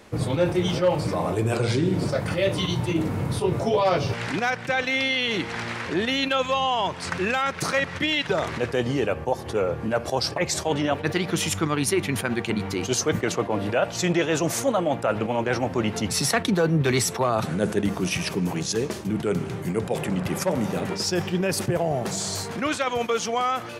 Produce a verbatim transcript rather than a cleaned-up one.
son intelligence, par l'énergie, sa créativité, son courage. Nathalie, l'innovante, l'intrépide. Nathalie, elle apporte une approche extraordinaire. Nathalie Kosciusko-Morizet est une femme de qualité. Je souhaite qu'elle soit candidate. C'est une des raisons fondamentales de mon engagement politique. C'est ça qui donne de l'espoir. Nathalie Kosciusko-Morizet nous donne une opportunité formidable. C'est une espérance. Nous avons besoin